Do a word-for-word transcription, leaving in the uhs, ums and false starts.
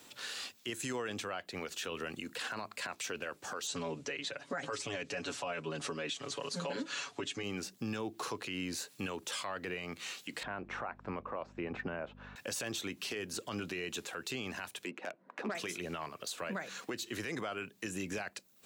If you are interacting with children, you cannot capture their personal data, right. personally identifiable information is what it's mm-hmm. called, which means no cookies, no targeting. You can't track them across the internet. Essentially, kids under the age of thirteen have to be kept completely right. anonymous, right? right? Which, if you think about it, is the exact